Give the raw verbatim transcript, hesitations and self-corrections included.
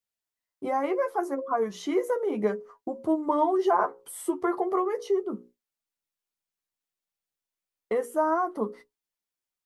E aí vai fazer o raio-x, amiga, o pulmão já super comprometido. Exato.